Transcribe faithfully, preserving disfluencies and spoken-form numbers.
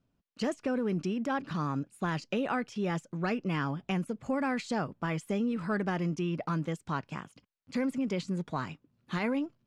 Just go to Indeed.com slash ARTS right now and support our show by saying you heard about Indeed on this podcast. Terms and conditions apply. Hiring?